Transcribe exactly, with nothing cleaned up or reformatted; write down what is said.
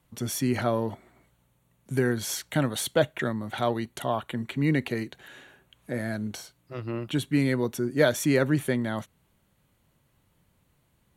to see how there's kind of a spectrum of how we talk and communicate, and mm-hmm. just being able to, yeah, see everything now.